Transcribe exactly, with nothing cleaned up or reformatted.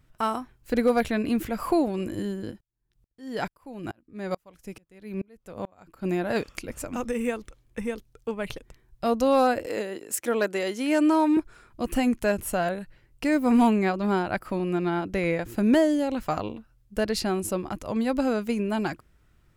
Ja. För det går verkligen inflation i, i aktioner med vad folk tycker att det är rimligt att aktionera ut. Liksom. Ja, det är helt, helt overkligt. Och då eh, scrollade jag igenom och tänkte att så här, gud vad många av de här aktionerna det är för mig i alla fall. Där det känns som att om jag behöver vinna den här